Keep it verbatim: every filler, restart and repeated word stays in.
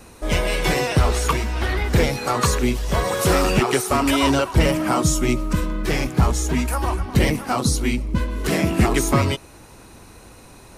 Penthouse suite, penthouse suite. You can find me in a penthouse suite, penthouse suite, penthouse suite. You can find me.